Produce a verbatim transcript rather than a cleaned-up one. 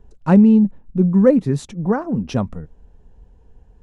I mean the greatest ground jumper.